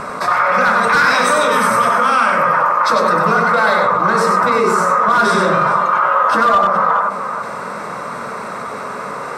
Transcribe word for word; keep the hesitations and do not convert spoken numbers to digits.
Ciao, Black Eye, rest in peace, Marshall, ciao.